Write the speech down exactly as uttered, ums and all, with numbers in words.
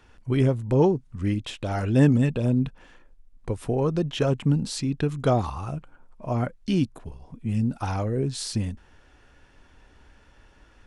We have both reached our limit, and before the judgment seat of God are equal in our sin.